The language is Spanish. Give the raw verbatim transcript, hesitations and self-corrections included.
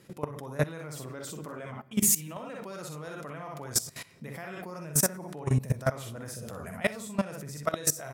por poderle resolver su problema. Y si no le puede resolver el problema, pues dejar el cuero en el cerco por intentar resolver ese problema. Eso es una de las principales